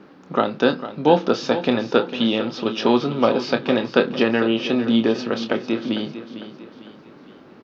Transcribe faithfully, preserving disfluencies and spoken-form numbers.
Granted, both the second and third P Ms were chosen by the second and third generation leaders respectively.